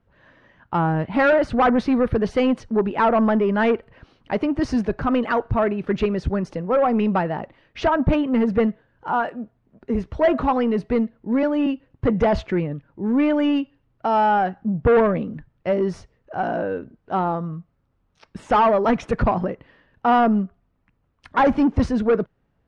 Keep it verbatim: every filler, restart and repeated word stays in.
Uh, Harris, wide receiver for the Saints, will be out on Monday night. I think this is the coming out party for Jameis Winston. What do I mean by that? Sean Payton has been, uh, his play calling has been really pedestrian, really uh, boring, as uh, um, Saleh likes to call it. Um, I think this is where the